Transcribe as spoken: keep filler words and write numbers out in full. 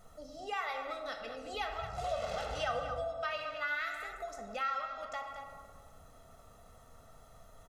เหี้ยอะไรมึงอ่ะเป็นเหี้ยว่ากูบอกว่าเดี๋ยวกูไปล้างซึ่งกูสัญญาว่ากูจะ